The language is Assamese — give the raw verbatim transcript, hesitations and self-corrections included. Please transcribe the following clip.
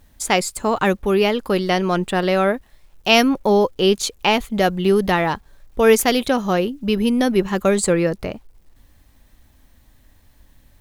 স্বাস্থ্য আৰু পৰিয়াল কল্যাণ মন্ত্ৰালয়ৰ এম অ' এইচ এফ ডব্লিউ দ্বাৰা পৰিচালিত হয় বিভিন্ন বিভাগৰ জৰিয়তে।